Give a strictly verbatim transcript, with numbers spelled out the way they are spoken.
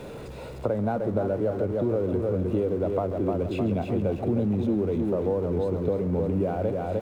trainato dalla riapertura delle frontiere da parte della Cina e da alcune misure in favore del settore immobiliare,